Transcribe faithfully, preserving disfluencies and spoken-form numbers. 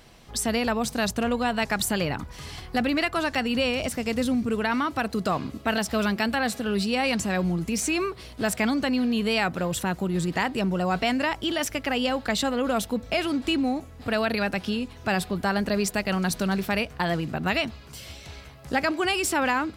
seré la vostra astròloga de capçalera. La primera cosa que diré és que aquest és un programa per tothom, per les que us encanta l'astrologia i en sabeu moltíssim, les que no en teniu ni idea però us fa curiositat i en voleu aprendre, i les que creieu que això de l'horòscop és un timo però heu arribat aquí per escoltar l'entrevista que en una estona li faré a David Verdaguer. La que em conegui sabrà